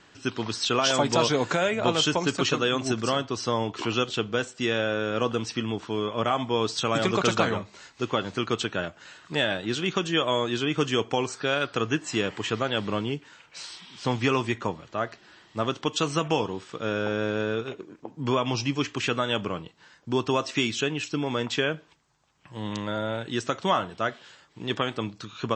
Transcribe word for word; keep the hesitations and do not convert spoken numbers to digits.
wszyscy powystrzelają, Szwajcarzy bo, okay, bo ale wszyscy posiadający broń to są krwiożercze bestie rodem z filmów o Rambo, strzelają do każdego. Czekają. Dokładnie, tylko czekają. Nie, jeżeli chodzi o, jeżeli chodzi o Polskę, tradycje posiadania broni są wielowiekowe, tak? Nawet podczas zaborów e, była możliwość posiadania broni. Było to łatwiejsze niż w tym momencie e, jest aktualnie, tak? Nie pamiętam, chyba